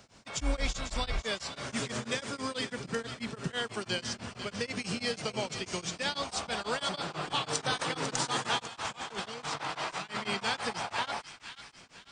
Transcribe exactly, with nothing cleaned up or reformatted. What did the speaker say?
situations like this, you can never really prepare, be prepared for this, but maybe he is the most. He goes down, spinorama, pops back up, and somehow I mean, that is